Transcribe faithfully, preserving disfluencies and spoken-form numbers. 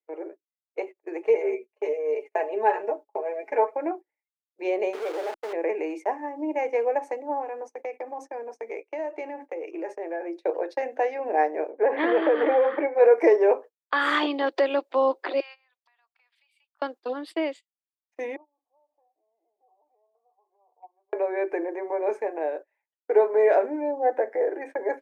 ¿verdad? Este, que, que está animando con el micrófono, viene y llega la señora y le dice, ay, mira, llegó la señora, no sé qué, qué emoción, no sé qué, ¿qué edad tiene usted? Y la señora ha dicho, ochenta y un años. La señora llegó primero que yo. Ay, no te lo puedo creer, pero qué físico entonces. Sí, no había tenido tiempo, no hacía nada. Pero me, a mí me mata que risa que